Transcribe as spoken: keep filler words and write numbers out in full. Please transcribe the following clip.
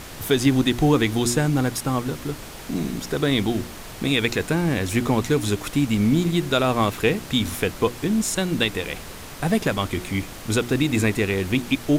Vous faisiez vos dépôts avec vos scènes dans la petite enveloppe, là. Hum, c'était bien beau. Mais avec le temps, ce vieux compte-là vous a coûté des milliers de dollars en frais, puis vous ne faites pas une scène d'intérêt. Avec la banque Q, vous obtenez des intérêts élevés et